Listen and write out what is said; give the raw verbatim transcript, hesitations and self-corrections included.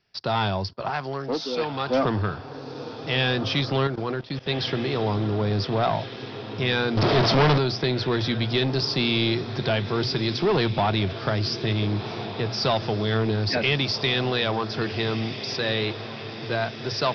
styles, but I've learned okay. so much yeah. from her. And she's learned one or two things from me along the way as well. And it's one of those things where as you begin to see the diversity, it's really a body of Christ thing. It's self-awareness. Yes. Andy Stanley, I once heard him say that the self